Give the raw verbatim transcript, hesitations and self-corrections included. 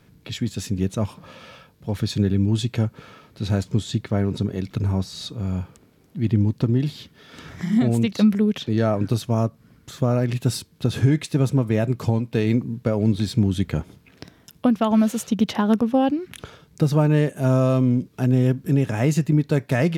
Geschwister sind jetzt auch professionelle Musiker. Das heißt, Musik war in unserem Elternhaus äh, wie die Muttermilch. Es liegt am Blut. Ja, und das war, das war eigentlich das, das Höchste, was man werden konnte in, bei uns ist Musiker. Und warum ist es die Gitarre geworden? Das war eine, ähm, eine, eine Reise, die mit der Geige